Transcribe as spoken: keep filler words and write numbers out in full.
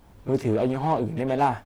มือถือเอายี่ห้ออื่นได้ไหมล่ะ